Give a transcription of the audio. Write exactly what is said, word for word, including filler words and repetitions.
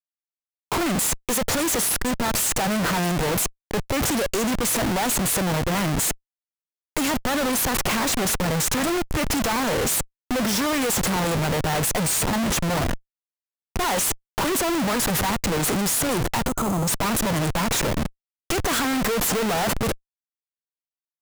Quince is a place to scoop up stunning high-end goods with fifty to eighty percent less than similar brands. They have buttery soft cashmere sweaters starting at fifty dollars, luxurious Italian leather bags, and so much more. Plus, Quince only works with factories that use safe, ethical, and responsible manufacturing. Get the high-end goods you love with